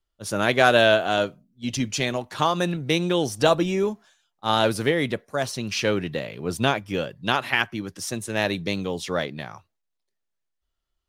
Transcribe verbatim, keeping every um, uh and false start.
Listen, I got a, a YouTube channel, Common Bengals W. Uh, it was a very depressing show today. It was not good. Not happy with the Cincinnati Bengals right now.